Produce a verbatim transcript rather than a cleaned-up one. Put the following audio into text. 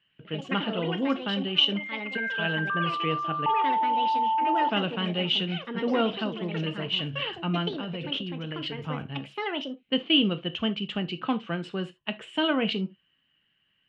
the Prince Mahadol Award Foundation, Thailand's Ministry of Public Health, Fellow Foundation, and the World Health Organization, among other key related partners. The theme of the twenty twenty conference was Accelerating